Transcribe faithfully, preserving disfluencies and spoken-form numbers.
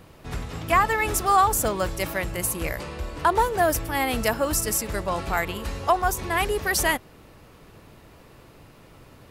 Gatherings will also look different this year. Among those planning to host a Super Bowl party, almost ninety percent